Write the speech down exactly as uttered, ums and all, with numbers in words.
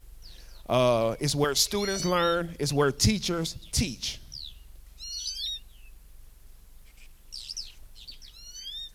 Uh, it's where students learn. It's where teachers teach.